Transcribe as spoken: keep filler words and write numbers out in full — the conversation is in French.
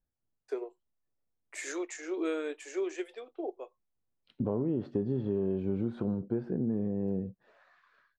Exactement. Tu joues, tu joues, euh, tu joues aux jeux vidéo, toi, ou pas? Bah oui, je t'ai dit, j'ai- je joue sur mon P C, mais